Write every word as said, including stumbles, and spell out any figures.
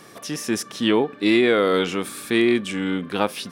C'est Skio et euh, je fais du graffiti